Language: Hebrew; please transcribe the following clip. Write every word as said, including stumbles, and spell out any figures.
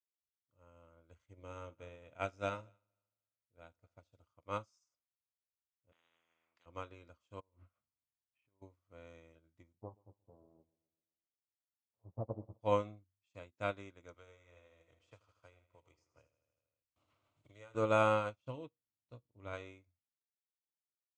הלחימה בעזה וההתקפה של החמאס גרמה לי לחשוב שוב ולבדוק את תחושת הביטחון שהייתה לי לגבי המשך החיים פה בישראל. מיד עולה האפשרות, טוב, אולי